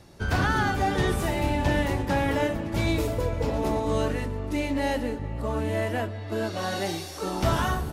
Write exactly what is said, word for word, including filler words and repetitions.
கொயரப்பு வரைக்கும்